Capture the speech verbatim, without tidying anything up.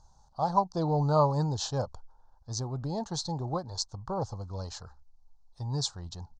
I hope they will know in the ship, as it would be interesting to witness the birth of a glacier in this region.